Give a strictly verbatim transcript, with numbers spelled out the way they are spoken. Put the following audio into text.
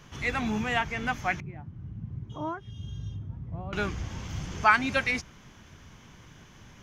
ये तो मुंह में जाके अंदर फट गया। और और पानी तो टेस्ट